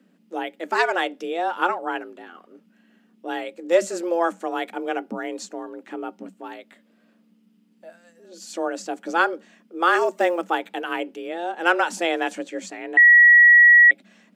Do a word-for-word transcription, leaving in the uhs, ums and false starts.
like, if I have an idea, I don't write them down. Like, this is more for, like, I'm going to brainstorm and come up with, like, uh, sort of stuff. Because I'm, my whole thing with, like, an idea, and I'm not saying that's what you're saying. Like,